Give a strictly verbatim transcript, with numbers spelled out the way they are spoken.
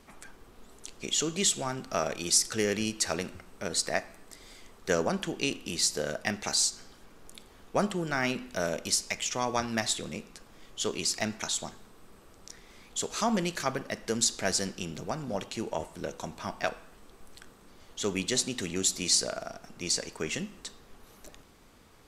Okay, so this one uh, is clearly telling us that the one twenty-eight is the M plus. one twenty-nine uh, is extra one mass unit, so it's M plus one. So how many carbon atoms present in the one molecule of the compound L? So we just need to use this, uh, this uh, equation.